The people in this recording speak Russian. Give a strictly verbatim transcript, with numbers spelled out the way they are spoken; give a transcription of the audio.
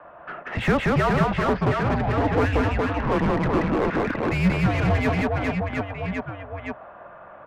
Сейчас я